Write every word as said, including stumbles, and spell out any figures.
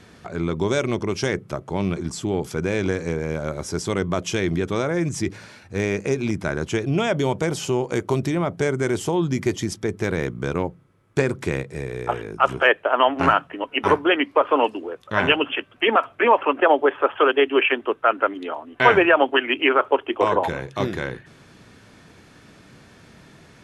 Il governo Crocetta, con il suo fedele eh, assessore Baccè inviato da Renzi, eh, e l'Italia. Cioè, noi abbiamo perso e continuiamo a perdere soldi che ci spetterebbero. Perché? Eh, Aspetta, no, un attimo. I problemi qua sono due. Andiamoci, prima, prima affrontiamo questa storia dei duecentottanta milioni, poi eh. vediamo quelli, i rapporti con Roma. Ok, ok.